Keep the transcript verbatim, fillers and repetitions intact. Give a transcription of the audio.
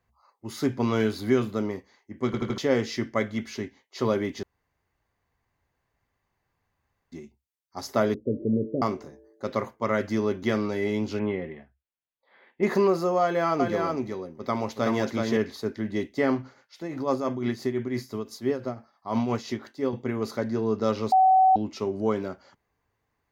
усыпанную звездами и поглощающую погибший человеческий. Остались только мутанты, которых породила генная инженерия. Их называли ангелы, ангелами, потому что потому они что отличались они... от людей тем, что их глаза были серебристого цвета, а мощь их тел превосходила даже лучшего воина